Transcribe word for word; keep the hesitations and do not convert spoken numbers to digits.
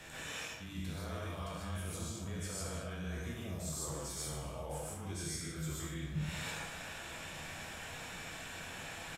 Die drei Parteien versuchen jetzt eine Regierungskoalition auf Bundesektor zu bilden.